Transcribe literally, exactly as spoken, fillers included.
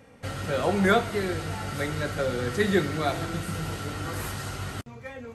Thờ ống nước chứ mình là thờ xây dựng mà.